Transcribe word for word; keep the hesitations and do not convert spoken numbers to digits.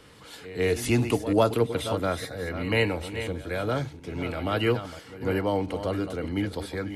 Eh, ciento cuatro personas eh, menos desempleadas, termina mayo, hemos llevado un total de tres mil doscientos